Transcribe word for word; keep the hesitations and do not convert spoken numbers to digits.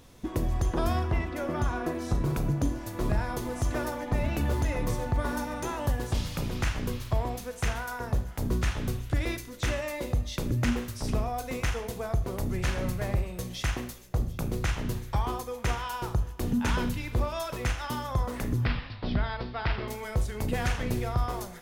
Carry on.